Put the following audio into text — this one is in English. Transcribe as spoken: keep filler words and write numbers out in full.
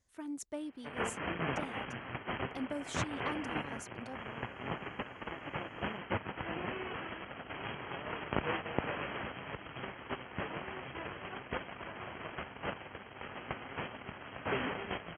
Fran's baby is dead, and both she and her husband are...